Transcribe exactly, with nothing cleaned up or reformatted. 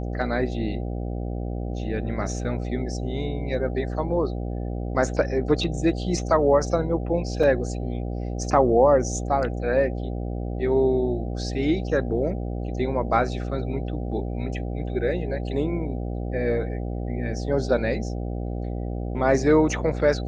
canais de, de animação, filmes, assim, era bem famoso. Mas tá, eu vou te dizer que Star Wars tá no meu ponto cego, assim, Star Wars, Star Trek, eu sei que é bom, que tem uma base de fãs muito, muito, muito grande, né, que nem é, é, Senhor dos Anéis, mas eu te confesso